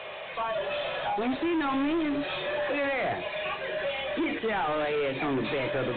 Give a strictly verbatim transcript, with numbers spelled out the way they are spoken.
You see no men? Look at that. Get your ass on the back of the